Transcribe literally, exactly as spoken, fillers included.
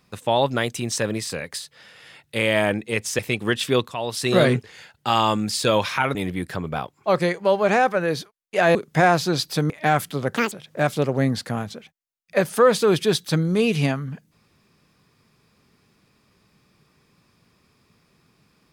the fall of nineteen seventy-six. And it's, I think, Richfield Coliseum. Right. Um, so how did the interview come about? Okay, well, what happened is I passed this to me after the concert, after the Wings concert. At first, it was just to meet him